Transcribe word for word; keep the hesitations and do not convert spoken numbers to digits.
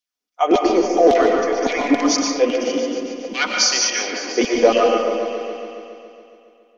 I'm looking forward to three more suspensions. My position is being done.